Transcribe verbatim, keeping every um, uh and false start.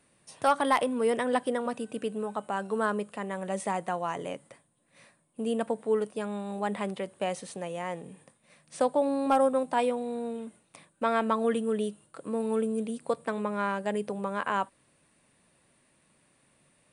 So, akalain mo yun, ang laki ng matitipid mo kapag gumamit ka ng Lazada wallet. Hindi napupulot yung one hundred pesos na yan. So, kung marunong tayong mga manguling-ulik, manguling-ulikot ng mga ganitong mga app,